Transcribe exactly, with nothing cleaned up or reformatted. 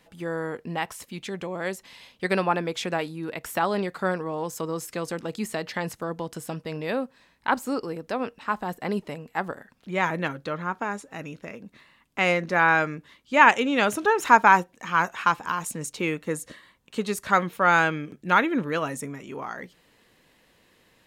your next future doors, you're going to want to make sure that you excel in your current role. So those skills are, like you said, transferable to something new. Absolutely. Don't half-ass anything ever. Yeah, no, don't half-ass anything. And um, yeah, and you know, sometimes half-ass, half-assedness too, because it could just come from not even realizing that you are.